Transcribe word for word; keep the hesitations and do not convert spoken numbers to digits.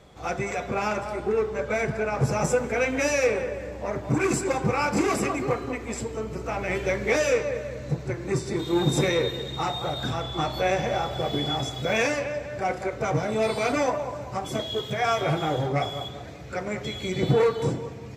आदि अपराध की गोद में बैठकर आप शासन करेंगे और पुलिस को अपराधियों से निपटने की स्वतंत्रता नहीं देंगे, तब तक निश्चित रूप से आपका खात्मा तय है, आपका विनाश तय है। कार्यकर्ता भाइयों और बहनों, हम सबको तैयार रहना होगा। कमेटी की रिपोर्ट